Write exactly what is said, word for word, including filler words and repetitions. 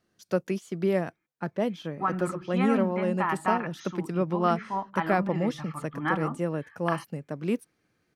Что ты себе, опять же, это Cuando Ruggiero запланировала и intenta atar написала, чтоб у su тебя была hipogrifo al такая hombre помощница, которая desafortunado, делает классные таблицы.